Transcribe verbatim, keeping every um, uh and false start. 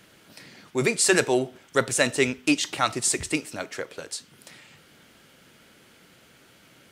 with each syllable representing each counted sixteenth note triplet.